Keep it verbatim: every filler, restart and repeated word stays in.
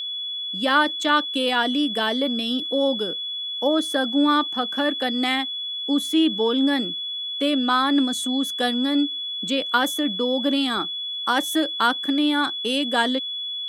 या झाके आह्‌ली गल्ल नेईं होग ओह् सगुआं फखर कन्नै उस्सी बोलङन ते मान मसूस करङन जे अस डोगरे आं अस आखने आं एह् गल्ल